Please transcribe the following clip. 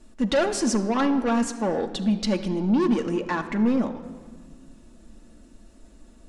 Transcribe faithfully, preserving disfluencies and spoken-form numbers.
The dose is a wine glass full to be taken immediately after meal.